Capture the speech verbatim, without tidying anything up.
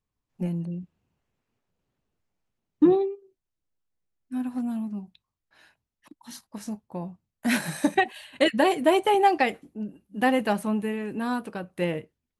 年齢。うん。なるほどなるほど。そっかそっかそっか。え、だい大体なんか、ん、誰と遊んでるなとかって